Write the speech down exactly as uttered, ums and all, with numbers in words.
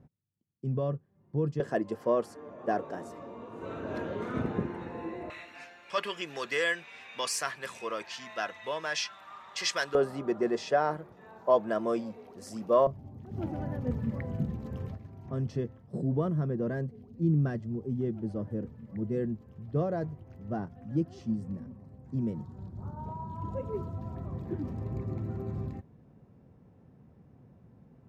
این بار برج خلیج فارس در قزوین. پاتوقی مدرن با صحن خوراکی بر بامش، چشماندازی به دل شهر، آبنمایی زیبا. آنچه خوبان همه دارند این مجموعه به ظاهر مدرن دارد و یک چیز نه، ایمنی.